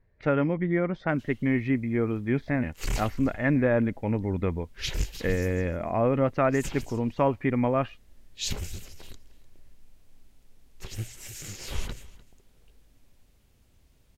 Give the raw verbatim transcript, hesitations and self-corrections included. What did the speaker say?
tarımı biliyoruz hem teknolojiyi biliyoruz diyorsun. Yani aslında en değerli konu burada bu. Ee, ağır ataletli kurumsal firmalar